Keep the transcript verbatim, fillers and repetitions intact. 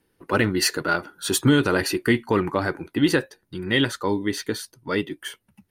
Parim viskepäev, sest mööda läksid kõik kolm kahe punkti viset ning neljas kaugviskest vaid üks.